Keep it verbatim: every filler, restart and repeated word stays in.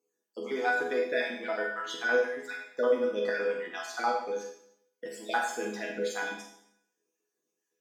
So we have a big thing, our merchant editors, like, don't even look at it on your desktop because it's less than ten percent